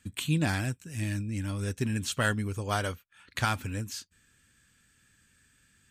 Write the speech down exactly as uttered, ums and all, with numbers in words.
keen on it. And, you know, that didn't inspire me with a lot of confidence.